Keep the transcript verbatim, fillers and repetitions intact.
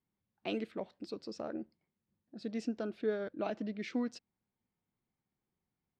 eingeflochten sozusagen. Also die sind dann für Leute, die geschult sind.